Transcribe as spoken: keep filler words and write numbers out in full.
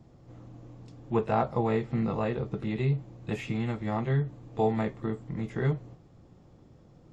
With that away from the light of the beauty, the sheen of yonder bowl might prove me true.